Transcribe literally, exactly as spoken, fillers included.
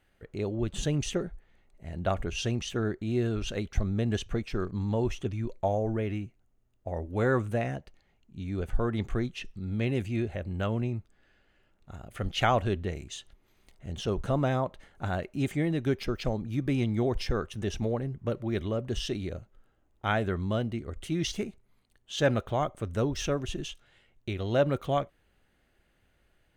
Elwood Seamster. And Doctor Seamster is a tremendous preacher. Most of you already are aware of that. You have heard him preach. Many of you have known him uh, from childhood days. And so come out. Uh, if you're in the Good Church Home, you be in your church this morning, but we'd love to see you either Monday or Tuesday, seven o'clock for those services, eleven o'clock